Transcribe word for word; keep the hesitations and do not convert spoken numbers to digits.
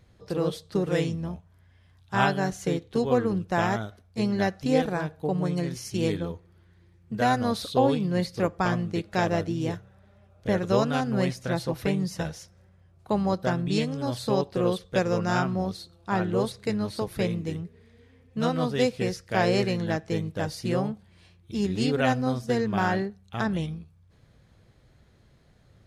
tu reino. Hágase tu voluntad en la tierra como en el cielo. Danos hoy nuestro pan de cada día. Perdona nuestras ofensas, como también nosotros perdonamos a los que nos ofenden. No nos dejes caer en la tentación, y líbranos del mal. Amén.